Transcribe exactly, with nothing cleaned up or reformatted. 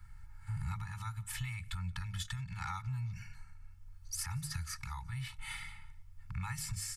Aber er war gepflegt und an bestimmten Abenden, samstags glaube ich, meistens